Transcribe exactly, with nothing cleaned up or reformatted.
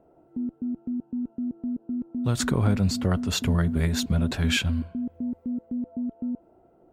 Let's go ahead and start the story-based meditation.